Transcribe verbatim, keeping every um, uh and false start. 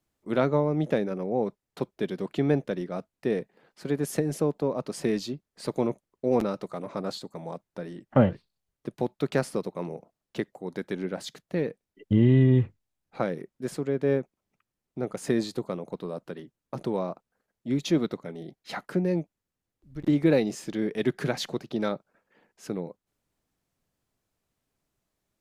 裏側みたいなのを撮ってるドキュメンタリーがあって、それで戦争とあと政治、そこのオーナーとかの話とかもあったり、はい。で、ポッドキャストとかも結構出てるらしくて、ええ、はい。で、それで、なんか政治とかのことだったり、あとは YouTube とかにひゃくねんぶりぐらいにするエル・クラシコ的な、その